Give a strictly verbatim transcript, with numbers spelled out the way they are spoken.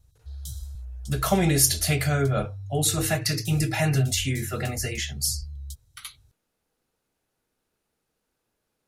The communist takeover also affected independent youth organizations.